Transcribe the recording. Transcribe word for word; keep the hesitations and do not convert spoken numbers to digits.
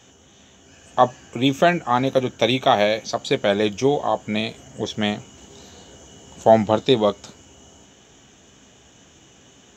अब रिफ़ंड आने का जो तरीका है, सबसे पहले जो आपने उसमें फॉर्म भरते वक्त